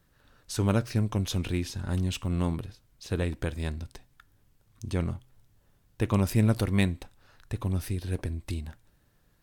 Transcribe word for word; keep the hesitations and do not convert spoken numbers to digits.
Sumar acción con sonrisa, años con nombres, será ir perdiéndote. Yo no. Te conocí en la tormenta, te conocí repentina.